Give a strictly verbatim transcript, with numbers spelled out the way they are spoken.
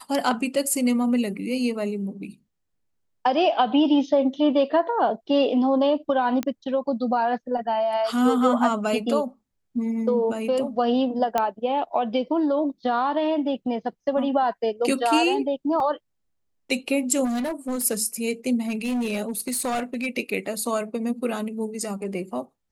और अभी तक सिनेमा में लगी हुई है ये वाली मूवी। अरे अभी रिसेंटली देखा था कि इन्होंने पुरानी पिक्चरों को दोबारा से लगाया है हाँ जो जो हाँ हाँ, अच्छी वही तो। थी। हम्म, तो वही फिर तो। वही लगा दिया है और देखो लोग जा रहे हैं देखने, सबसे हाँ, बड़ी बात है लोग क्योंकि जा रहे हैं देखने। और टिकट जो है ना वो सस्ती है, इतनी महंगी नहीं है। उसकी सौ रुपए की टिकट है, सौ रुपए में पुरानी मूवी जाके देखो।